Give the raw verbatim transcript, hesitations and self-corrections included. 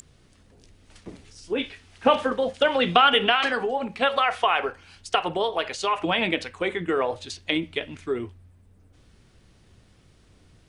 Sleek, comfortable, thermally bonded, non-interwoven Kevlar fiber. Stop a bullet like a soft wing against a Quaker girl. Just ain't getting through.